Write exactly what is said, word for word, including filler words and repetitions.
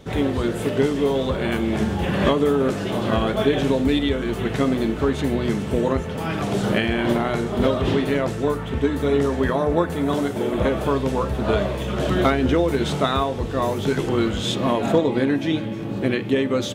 Working with Google and other uh, digital media is becoming increasingly important, and I know that we have work to do there. We are working on it, but we have further work to do. I enjoyed his style because it was uh, full of energy, and it gave us